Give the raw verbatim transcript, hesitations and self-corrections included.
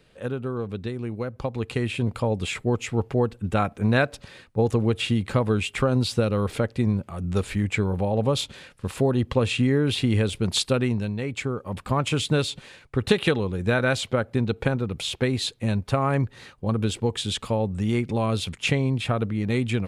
editor of a daily web publication called the Schwartz Report dot net, both of which he covers trends that are affecting the future of all of us. For forty plus years, he has been studying the nature of consciousness, particularly that aspect independent of space and time. One of his books is called The Eight Laws of Change, How to Be an Agent